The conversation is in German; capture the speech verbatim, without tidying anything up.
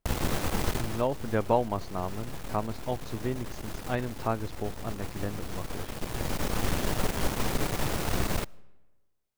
Im Laufe der Baumaßnahmen kam es auch zu wenigstens einem Tagesbruch an der Geländeoberfläche.